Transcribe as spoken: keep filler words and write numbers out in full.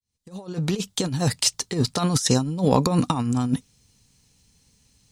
Jag håller blicken högt utan att se någon annan